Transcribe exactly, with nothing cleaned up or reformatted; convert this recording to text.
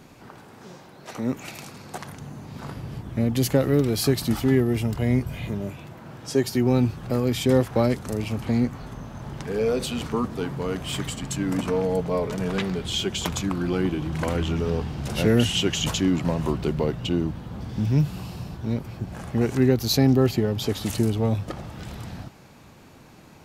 Yep. And I just got rid of a sixty-three original paint and a sixty-one L A Sheriff bike original paint. Yeah, that's his birthday bike, sixty-two. He's all about anything that's sixty-two related. He buys it up. Sure. sixty-two is my birthday bike too. Mm-hmm. Yep. We got the same birth year. I'm sixty-two as well.